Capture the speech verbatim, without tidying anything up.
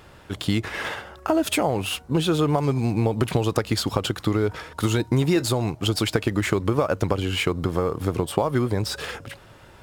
Ale wciąż, myślę, że mamy mo- być może takich słuchaczy, który, którzy nie wiedzą, że coś takiego się odbywa, a tym bardziej, że się odbywa we Wrocławiu, więc